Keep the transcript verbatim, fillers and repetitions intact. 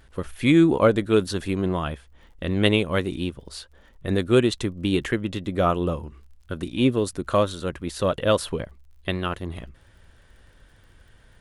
For few are the goods of human life, and many are the evils. And the good is to be attributed to God alone. Of the evils, the causes are to be sought elsewhere, and not in him.